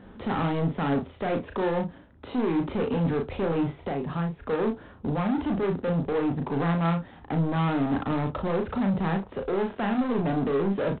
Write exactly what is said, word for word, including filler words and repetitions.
to Ironside State School, two to Indooroopilly State High School, one to Brisbane Boys Grammar, and nine are close contacts or family members of